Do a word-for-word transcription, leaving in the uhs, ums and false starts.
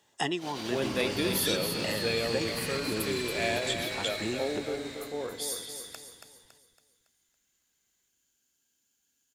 Anyone when they do so, they are referred to as the Holden Course.